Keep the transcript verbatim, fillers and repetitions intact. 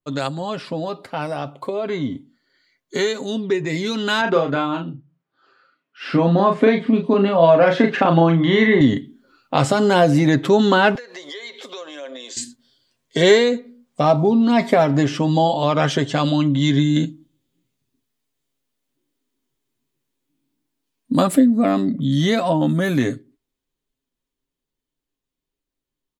آدما شما طلبکاری، اون بدهی رو ندادن، شما فکر میکنی آرش کمانگیری، اصلا نظیر تو مرد دیگه ای تو دنیا نیست. اه قبول نکرده شما آرش کمانگیری؟ من فکر میکنم یه عامل